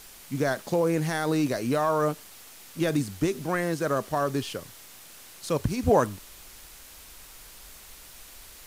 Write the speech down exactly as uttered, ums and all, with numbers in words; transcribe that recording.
You got Chloe and Halle, you got Yara. You have these big brands that are a part of this show. So people are